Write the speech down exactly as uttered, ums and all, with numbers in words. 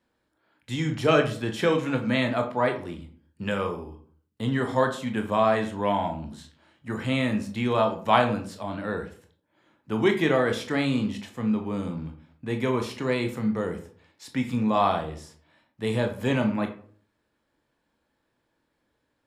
Do you judge the children of man uprightly? No. In your hearts you devise wrongs. Your hands deal out violence on earth. The wicked are estranged from the womb. They go astray from birth, speaking lies. They have venom like